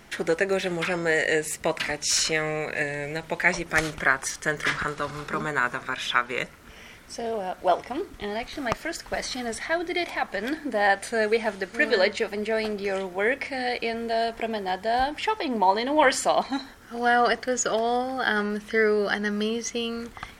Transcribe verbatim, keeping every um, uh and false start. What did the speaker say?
do tego, że możemy spotkać się na pokazie Pani prac w Centrum Handlowym Promenada w Warszawie. So, uh, welcome. And actually my first question is, how did it happen that uh, we have the privilege of enjoying your work uh, in the Promenada shopping mall in Warsaw? Well, it was all um, through an amazing